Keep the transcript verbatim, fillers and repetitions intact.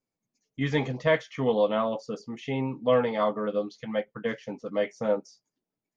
Using contextual analysis, machine learning algorithms can make predictions that make sense.